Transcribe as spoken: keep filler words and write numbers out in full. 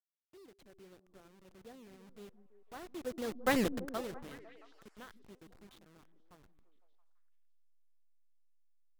In the turbulent throng was a young man who, while he was no friend of the colored man, could not keep attention locked upon him.